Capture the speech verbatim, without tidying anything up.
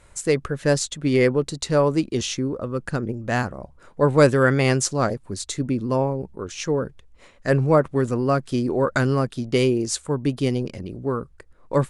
They profess to be able to tell the issue of a coming battle, or whether a man's life was to be long or short, and what were the lucky or unlucky days for beginning any work, or